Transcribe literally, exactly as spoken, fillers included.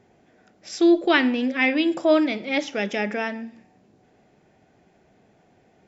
Su Guaning Irene Khong and S Rajendran